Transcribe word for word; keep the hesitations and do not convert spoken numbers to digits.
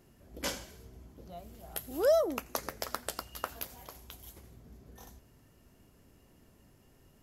There you go. Woo!